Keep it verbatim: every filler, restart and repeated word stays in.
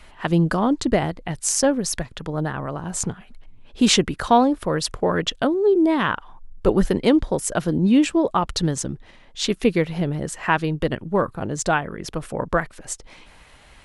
having gone to bed at so respectable an hour last night. He should be calling for his porridge only now, but with an impulse of unusual optimism, she figured him as having been at work on his diaries before breakfast.